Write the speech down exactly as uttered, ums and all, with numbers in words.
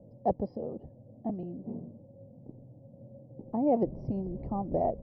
episode. I mean, I haven't seen combat